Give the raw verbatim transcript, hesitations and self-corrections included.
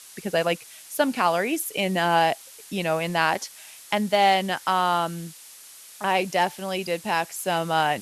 because I like some calories in, uh, you know, in that. And then, um, I definitely did pack some, uh,